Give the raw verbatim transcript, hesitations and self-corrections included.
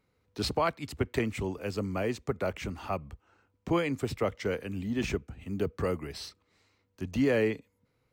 Despite its potential as a maize production hub, poor infrastructure and leadership hinder progress. The D A